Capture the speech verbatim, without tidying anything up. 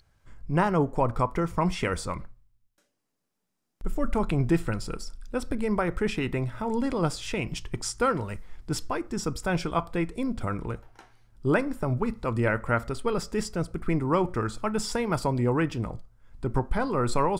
Nano quadcopter from Shearson. Before talking differences, let's begin by appreciating how little has changed externally, despite the substantial update internally. Length and width of the aircraft as well as distance between the rotors are the same as on the original. The propellers are also